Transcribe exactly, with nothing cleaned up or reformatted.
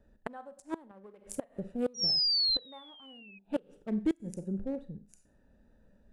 Another time I will accept the favour, but now I am in haste on business of importance.